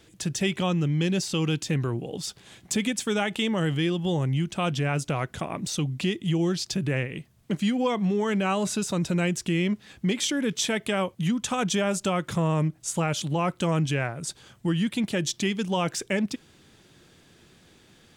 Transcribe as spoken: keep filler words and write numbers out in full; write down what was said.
to take on the Minnesota Timberwolves. Tickets for that game are available on utah jazz dot com, so get yours today. If you want more analysis on tonight's game, make sure to check out utah jazz dot com slash locked on jazz, where you can catch David Locke's empty...